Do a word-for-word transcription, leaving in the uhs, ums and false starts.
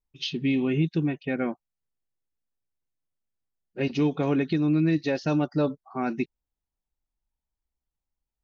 कुछ भी, वही तो मैं कह रहा हूँ। भाई जो कहो, लेकिन उन्होंने जैसा मतलब हाँ दिख,